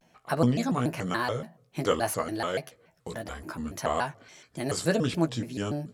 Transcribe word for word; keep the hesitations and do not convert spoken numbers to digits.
Abonniere meinen Kanal, hinterlasse ein Like oder deinen Kommentar, denn es würde mich motivieren,